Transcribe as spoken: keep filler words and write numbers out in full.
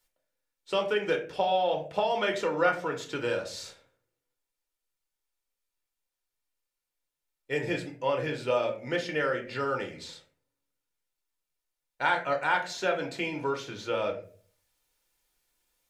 Something that Paul, Paul makes a reference to this in his, on his uh, missionary journeys. Act, or Acts seventeen verses uh,